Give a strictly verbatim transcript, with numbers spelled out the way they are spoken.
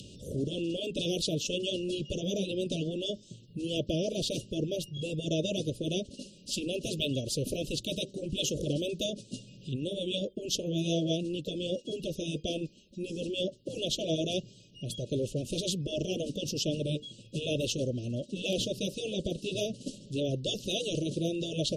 Juró no entregarse al sueño ni probar alimento alguno, ni apagar la sed por más devoradora que fuera, sin antes vengarse. Francisquete cumplió su juramento y no bebió un sorbo de agua, ni comió un trozo de pan, ni durmió una sola hora, hasta que los franceses borraron con su sangre la de su hermano. La asociación La Partida lleva doce años recreando las